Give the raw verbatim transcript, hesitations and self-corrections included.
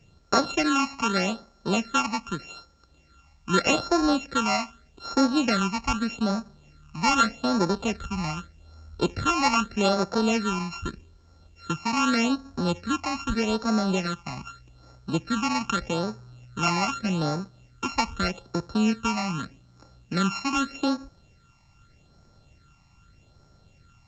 Aucun musculaire la sert de tous. Le effort musculaire suivi dans les établissements dès la fin de l'école primaire et prend de l'ampleur au collège et au lycée. Ce phénomène n'est plus considéré comme un dérapage. Depuis deux mille quatorze, la loi s'amène et s'attaque au premier pénalment. Même si les filles